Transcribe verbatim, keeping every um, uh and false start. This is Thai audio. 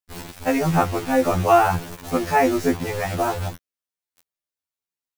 อันนี้ต้องถามคนไข้ก่อนว่าคนไข้รู้สึกยังไงบ้างครับ